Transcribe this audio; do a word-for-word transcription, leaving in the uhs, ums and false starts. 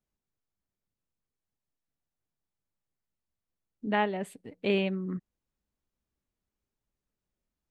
Dallas. em,